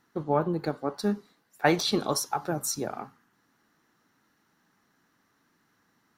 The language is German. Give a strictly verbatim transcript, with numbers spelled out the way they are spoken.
gewordene Gavotte „Veilchen aus Abbazia“.